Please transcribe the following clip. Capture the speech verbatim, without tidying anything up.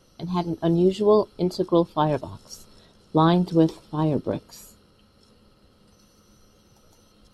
and had an unusual integral firebox, lined with fire bricks.